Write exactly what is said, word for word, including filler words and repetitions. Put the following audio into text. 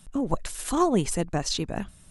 "Oh, what folly," said Bathsheba.